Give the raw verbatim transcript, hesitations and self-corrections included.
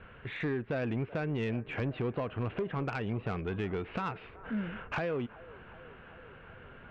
是在零三年全球造成了非常大影响的这个 SARS， 嗯，还有